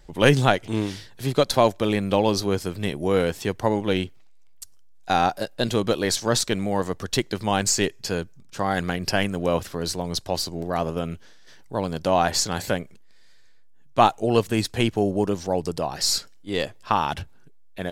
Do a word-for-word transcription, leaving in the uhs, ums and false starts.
Probably like mm. if you've got twelve billion dollars worth of net worth, you're probably uh, into a bit less risk and more of a protective mindset to try and maintain the wealth for as long as possible rather than rolling the dice. And I think, but all of these people would have rolled the dice. Yeah. Hard. And